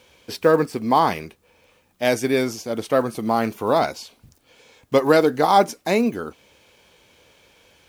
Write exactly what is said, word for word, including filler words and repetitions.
disturbance of mind as it is a disturbance of mind for us, but rather God's anger